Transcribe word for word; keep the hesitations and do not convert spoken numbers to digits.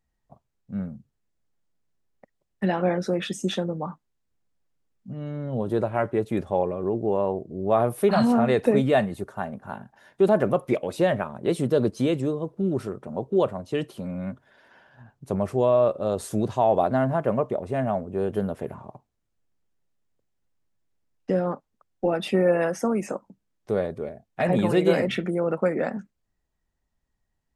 嗯两个人所以是牺牲的吗？嗯，我觉得还是别剧透了。如果我还非常强啊，烈推对，荐你去看一看，就它整个表现上，也许这个结局和故事整个过程其实挺怎么说呃俗套吧，但是它整个表现上，我觉得真的非常好。行，我去搜一搜，对对，哎，开通一个 你最近 H B O 的会员。